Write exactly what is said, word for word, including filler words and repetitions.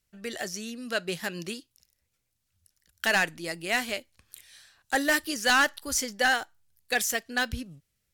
بالعظیم و بحمدی قرار دیا گیا ہے۔ اللہ کی ذات کو سجدہ کر سکنا بھی